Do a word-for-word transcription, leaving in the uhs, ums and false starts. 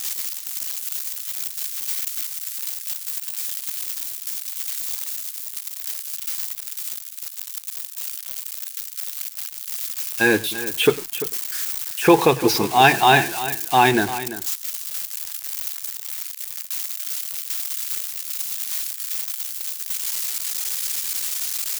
Evet, evet, çok çok çok haklısın. Ay, ay, ay, aynen. Aynen.